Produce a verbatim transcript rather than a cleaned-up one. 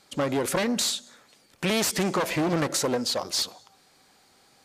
My dear friends, please think of human excellence also.